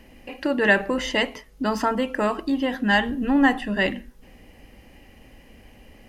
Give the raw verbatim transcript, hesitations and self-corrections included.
Recto de la pochette dans un décor hivernal non naturel.